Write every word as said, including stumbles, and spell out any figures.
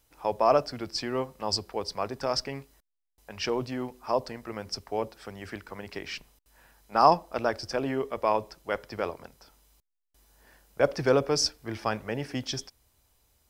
how Bada two point zero now supports multitasking, and showed you how to implement support for near-field communication. Now I'd like to tell you about web development. Web developers will find many features